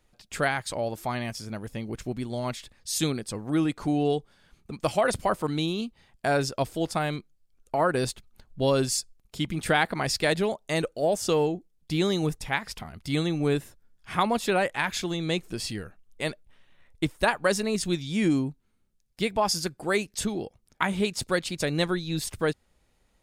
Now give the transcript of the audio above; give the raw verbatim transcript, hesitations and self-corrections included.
tracks all the finances and everything, which will be launched soon. It's a really cool... The hardest part for me as a full-time artist was keeping track of my schedule and also dealing with tax time, dealing with how much did I actually make this year. And if that resonates with you, GigBoss is a great tool. I hate spreadsheets. I never use spreadsheets.